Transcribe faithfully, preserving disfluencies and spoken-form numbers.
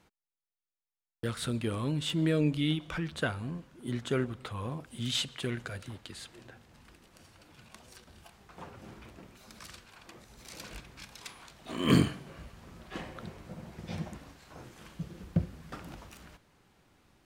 약성경 신명기 팔 장 일 절부터 이십 절까지 읽겠습니다.